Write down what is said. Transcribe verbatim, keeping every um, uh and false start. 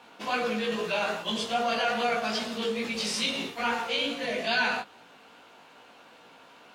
para o primeiro lugar. Vamos trabalhar agora a partir de dois mil e vinte e cinco para entregar